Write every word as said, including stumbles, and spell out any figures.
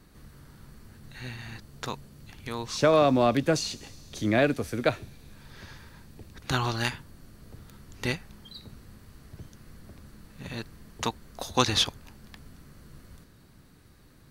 えーっと洋服シャワーも浴びたし着替えるとするか。なるほどね。でえー、っとここでしょ。